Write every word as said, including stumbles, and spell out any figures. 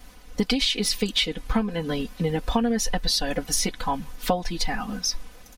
The dish is featured prominently in an eponymous episode of the sitcom Fawlty Towers.